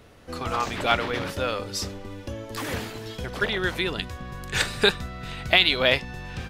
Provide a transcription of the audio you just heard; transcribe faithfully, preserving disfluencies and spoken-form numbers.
Konami got away with those. They're pretty revealing. Anyway,